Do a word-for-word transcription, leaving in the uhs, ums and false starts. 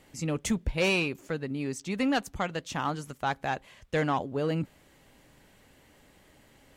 you know, to pay for the news. Do you think that's part of the challenge, is the fact that they're not willing?